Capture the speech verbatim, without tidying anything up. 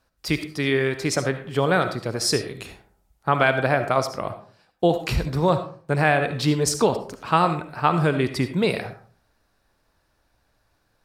tyckte ju, till exempel John Lennon tyckte att det sög. Han bara, men det här är inte alls bra. Och då, den här Jimmy Scott, han, han höll ju typ med.